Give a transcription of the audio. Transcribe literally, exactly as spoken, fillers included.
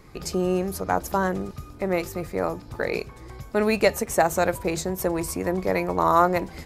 team, so that's fun. It makes me feel great. When we get success out of patients and we see them getting along and